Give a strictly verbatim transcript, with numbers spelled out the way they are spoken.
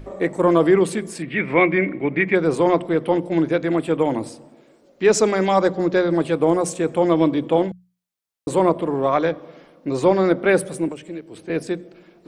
Е коронавирусит си gjithë vendin goditje dhe zonat ku jeton komuniteti i Maqedonas. Pjesa më e madhe e komunitetit Maqedonas që jeton në vendin tonë, në zonat rurale, në zonën e Prespës në Bashkinë e Pustecit,